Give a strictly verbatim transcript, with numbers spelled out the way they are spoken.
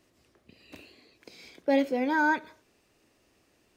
But if they're not,